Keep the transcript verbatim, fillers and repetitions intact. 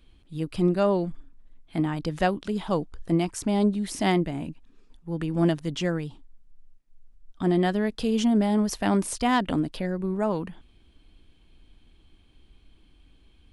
You can go, and I devoutly hope the next man you sandbag will be one of the jury." On another occasion, a man was found stabbed on the Caribou Road.